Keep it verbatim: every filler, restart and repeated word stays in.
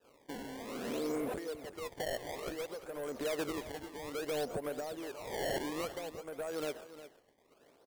i odlaska na olimpijade bili smo da idemo po medalju i ne samo po medalju, nego